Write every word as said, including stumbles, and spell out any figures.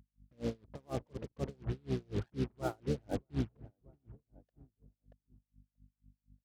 طبعا كرة القدم دي في بقى عليها أكيد